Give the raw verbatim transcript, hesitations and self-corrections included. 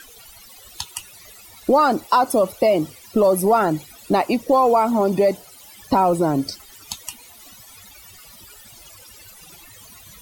one out of ten plus one na equal one hundred thousand.